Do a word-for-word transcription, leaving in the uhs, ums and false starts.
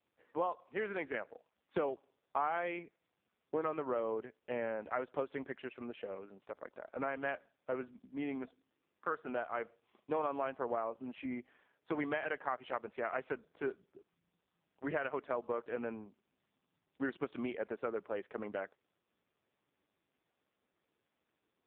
Well, here's an example. So I went on the road, and I was posting pictures from the shows and stuff like that. And I met, I was meeting this person that I've known online for a while, and she, so we met at a coffee shop in Seattle. I said to, we had a hotel booked, and then we were supposed to meet at this other place coming back.